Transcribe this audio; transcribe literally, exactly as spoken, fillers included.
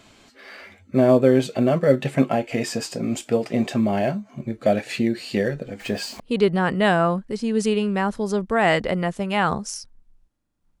Now there's a number of different I K systems built into Maya. We've got a few here that I've just... He did not know that he was eating mouthfuls of bread and nothing else.